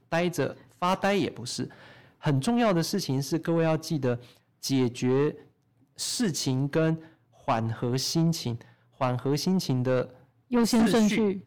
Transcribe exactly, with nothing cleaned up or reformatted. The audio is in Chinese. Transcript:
待着发呆也不是。很重要的事情是，各位要记得解决事情跟缓和心情，缓和心情的优先顺序